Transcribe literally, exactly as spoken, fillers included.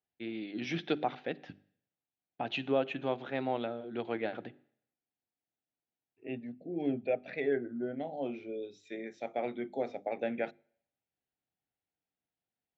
et juste parfaite, bah, tu dois tu dois vraiment la le regarder. Et du coup, heu, d'après le nom, je c'est ça parle de quoi? Ça parle d'un gar